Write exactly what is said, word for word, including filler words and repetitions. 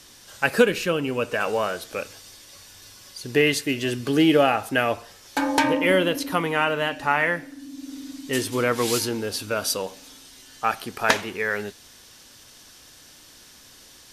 I could have shown you what that was, but so basically just bleed off. Now, the air that's coming out of that tire is whatever was in this vessel, occupied the air in the